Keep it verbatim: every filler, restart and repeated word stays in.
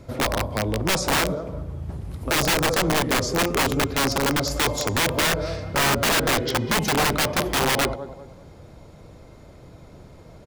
aparılır. Məsələn, Azərbaycan mediasının özünü təzələmə statusu var və deyək ki, bu cür negativ hallara